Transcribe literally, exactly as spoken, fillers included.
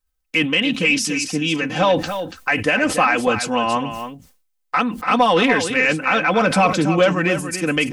in many in cases, cases can even can help, help identify, identify what's, what's wrong. wrong. I'm I'm all I'm ears, all man. man. I, I want to talk to whoever it is that's going to make